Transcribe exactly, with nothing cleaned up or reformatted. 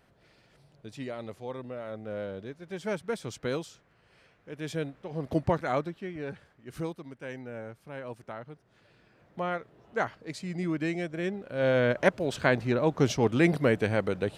Dat zie je aan de vormen. Aan, uh, dit. Het is best, best wel speels. Het is een, toch een compact autootje. Je, je vult hem meteen uh, vrij overtuigend. Maar ja, ik zie nieuwe dingen erin. Uh, Apple schijnt hier ook een soort link mee te hebben. Dat